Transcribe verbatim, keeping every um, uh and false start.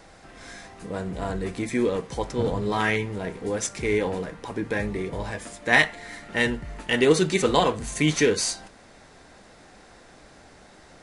when uh, they give you a portal online like O S K or like Public Bank, they all have that, and and they also give a lot of features